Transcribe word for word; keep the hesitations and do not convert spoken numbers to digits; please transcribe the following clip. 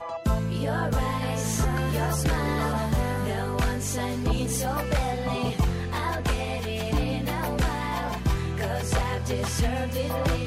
Your eyes, your smile, the ones I need so badly. I'll get it in a while, 'cause I've deserved it.